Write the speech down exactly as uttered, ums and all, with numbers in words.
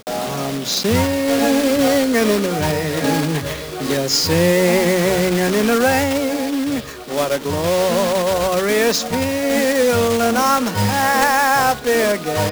I'm singing in the rain, just singing in the rain. What a glorious feeling, I'm happy again.